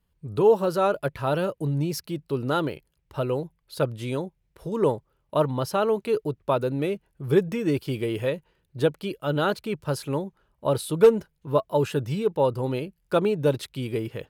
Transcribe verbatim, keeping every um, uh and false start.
दो हजार अठारह उन्नीस की तुलना में फलों, सब्जियों, फूलों और मसालों के उत्पादन में वृद्धि देखी गई है, जबकि अनाज की फसलों और सुगंध व औषधीय पौधों में कमी दर्ज की गई है।